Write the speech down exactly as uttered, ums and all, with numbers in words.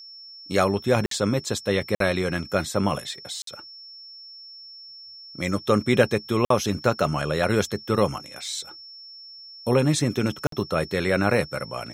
ja ollut jahdissa metsästäjäkeräilijöiden kanssa Malesiassa. Minut on pidätetty Laosin takamailla ja ryöstetty Romaniassa. Olen esiintynyt katutaiteilijana Reeperbahnin.